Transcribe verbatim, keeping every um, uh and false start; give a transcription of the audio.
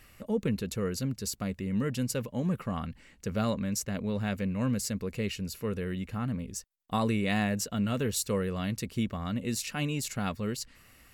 open to tourism despite the emergence of Omicron, developments that will have enormous implications for their economies. Ali adds another storyline to keep on is Chinese travelers